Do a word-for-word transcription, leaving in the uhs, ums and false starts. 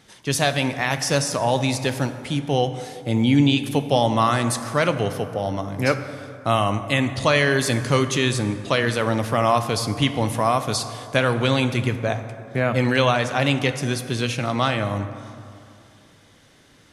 Just having access to all these different people and unique football minds, credible football minds. Yep. Um, and players and coaches and players that were in the front office and people in front office that are willing to give back. Yeah. And realize I didn't get to this position on my own.